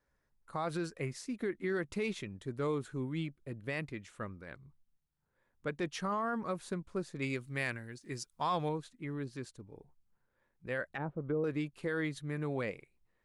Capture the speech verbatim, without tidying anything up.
causes a secret irritation to those who reap advantage from them. But the charm of simplicity of manners is almost irresistible. Their affability carries men away,